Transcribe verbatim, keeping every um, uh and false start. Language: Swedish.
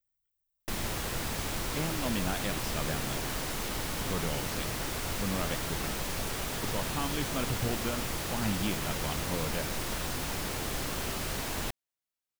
En av mina äldsta vänner hörde av sig för några veckor sedan och sa att han lyssnade på podden och han gillade vad han hörde.